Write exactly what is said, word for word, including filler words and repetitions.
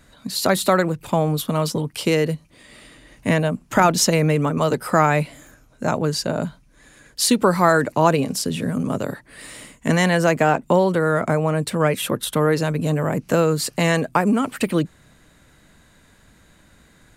I started with poems when I was a little kid, and I'm proud to say I made my mother cry. That was a super hard audience as your own mother. And then as I got older, I wanted to write short stories. I began to write those, and I'm not particularly